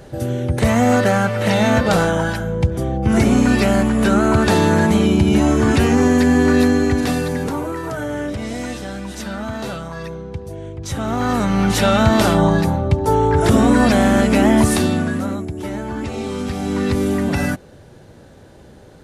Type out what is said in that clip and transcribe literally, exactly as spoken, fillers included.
대답해봐 네가 떠난 이유를 너와 예전처럼 처음처럼 돌아갈 수